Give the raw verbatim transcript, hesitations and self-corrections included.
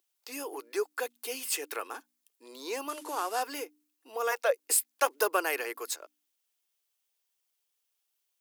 वित्तीय उद्योगका केही क्षेत्रमा नियमनको अभावले मलाई त स्तब्ध बनाइरहेको छ।